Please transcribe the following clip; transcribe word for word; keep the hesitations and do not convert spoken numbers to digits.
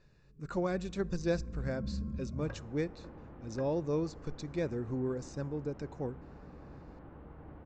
The coadjutor possessed perhaps as much wit as all those put together who were assembled at the court.